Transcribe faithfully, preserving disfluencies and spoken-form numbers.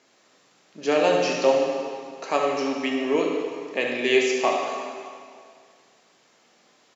Jalan Jitong, Kang Joo Bin Road and Leith Park